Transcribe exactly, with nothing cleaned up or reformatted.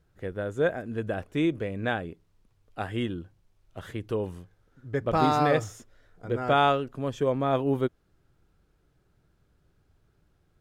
הקטע הזה, לדעתי, בעיניי, ההיל הכי טוב בביזנס, בפער, כמו שהוא אמר, הוא ו...